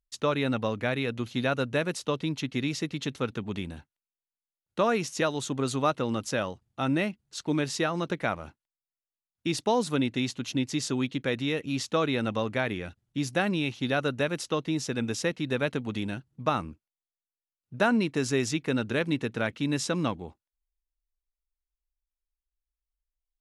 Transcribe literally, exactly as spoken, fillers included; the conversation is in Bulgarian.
История на България до хиляда деветстотин четиридесет и четвърта година. То е изцяло с образователна цел, а не с комерциална такава. Използваните източници са Уикипедия и История на България, издание хиляда деветстотин седемдесет и девета година, БАН. Данните за езика на древните траки не са много.